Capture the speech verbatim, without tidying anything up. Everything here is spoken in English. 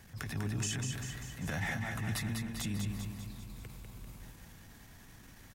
Revolution, the Hackmatic Gene.